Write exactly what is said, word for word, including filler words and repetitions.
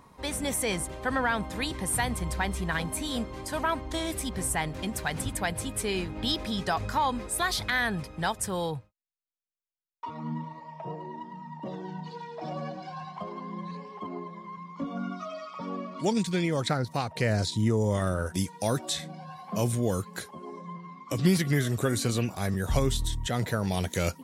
Businesses from around three percent in twenty nineteen to around thirty percent in twenty twenty-two. bp.com slash and, not or. Welcome to the New York Times Podcast, your The Art of Work of Music News and Criticism. I'm your host, John Caramonica.